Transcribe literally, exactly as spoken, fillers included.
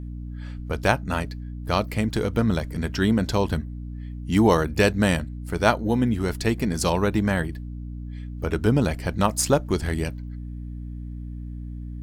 But that night God came to Abimelech in a dream and told him, "You are a dead man, for that woman you have taken is already married." But Abimelech had not slept with her yet.